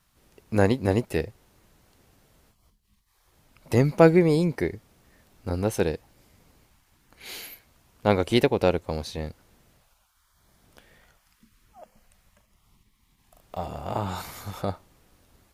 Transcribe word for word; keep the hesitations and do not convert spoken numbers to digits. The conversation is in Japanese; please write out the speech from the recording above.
何何って？電波組インク？なんだそれ。なんか聞いたことあるかもしれん。ああ。